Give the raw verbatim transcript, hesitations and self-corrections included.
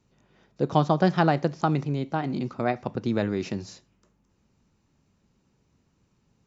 The consultant highlighted some missing data and incorrect property valuations.